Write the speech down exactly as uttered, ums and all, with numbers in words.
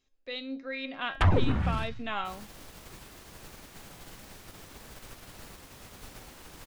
Bin green at P five now.